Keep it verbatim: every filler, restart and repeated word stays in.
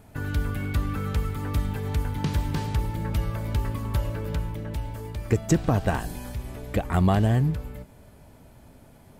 kecepatan, keamanan,